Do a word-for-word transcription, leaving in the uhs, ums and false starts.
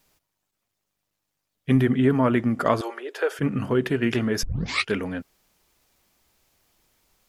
In dem ehemaligen Gasometer finden heute regelmäßig Ausstellungen